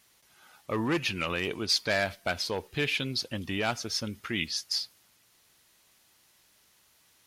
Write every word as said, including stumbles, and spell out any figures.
Originally it was staffed by Sulpicians and diocesan priests.